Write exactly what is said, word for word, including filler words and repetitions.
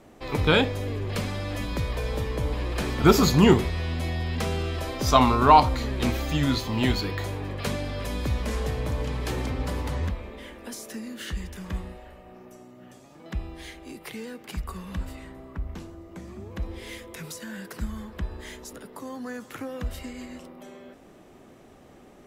Okay. This is new. Some rock-infused music. Знакомый профиль.